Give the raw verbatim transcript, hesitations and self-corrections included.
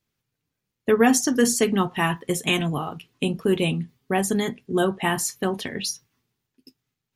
The rest of the signal path is analog, including resonant low-pass filters.